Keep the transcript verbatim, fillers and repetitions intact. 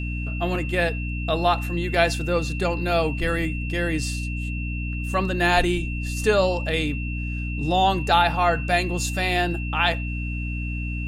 I want to get a lot from you guys. For those who don't know, Gary Gary's from the Natty, still a long diehard Bengals fan. I